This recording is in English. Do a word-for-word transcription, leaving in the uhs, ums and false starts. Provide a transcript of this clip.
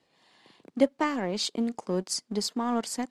The parish includes the smaller settlements